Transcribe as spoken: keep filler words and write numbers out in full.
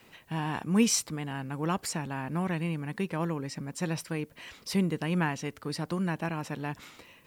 mõistmine on nagu lapsele, noorel inimene kõige olulisem, et sellest võib sündida imesid, kui sa tunned ära selle